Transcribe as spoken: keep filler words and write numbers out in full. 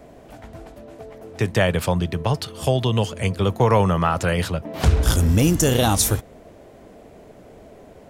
Ten tijde van dit debat golden nog enkele coronamaatregelen. Gemeenteraadsverkiezingen.